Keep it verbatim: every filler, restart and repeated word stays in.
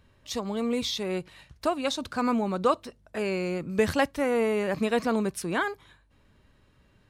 שאומרים לי שטוב, יש עוד כמה מועמדות, אה, בהחלט אה, את נראית לנו מצוין,